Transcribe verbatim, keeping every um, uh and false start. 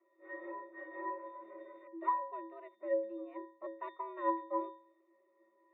Dom kultury w Pelplinie pod taką nazwą